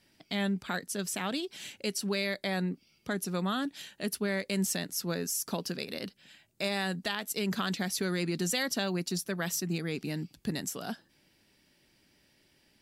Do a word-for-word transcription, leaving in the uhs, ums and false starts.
and parts of Saudi. It's where, and parts of Oman, it's where incense was cultivated. And that's in contrast to Arabia Deserta, which is the rest of the Arabian Peninsula.